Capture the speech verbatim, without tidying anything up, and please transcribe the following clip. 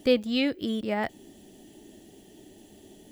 Did you eat yet?